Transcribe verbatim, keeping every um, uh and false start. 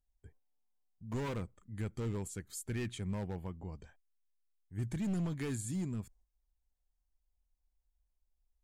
Город готовился к встрече Нового года. Витрины магазинов,